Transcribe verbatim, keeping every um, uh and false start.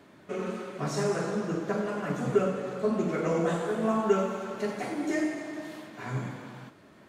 Mà sao lại không được trăm năm hạnh phúc được, không được là đồ bạc lông long được, chắc chắn chứ. À,